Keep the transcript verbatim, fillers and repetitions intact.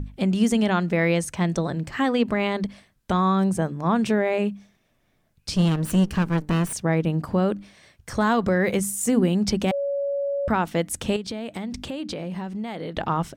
and using it on various Kendall and Kylie brand thongs and lingerie. T M Z covered this, writing, quote, Klauber is suing to get profits K J and K J have netted off